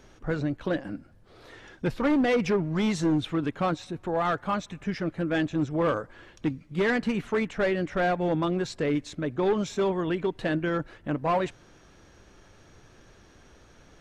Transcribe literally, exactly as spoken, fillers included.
President Clinton. The three major reasons for, the for our constitutional conventions were to guarantee free trade and travel among the states, make gold and silver legal tender, and abolish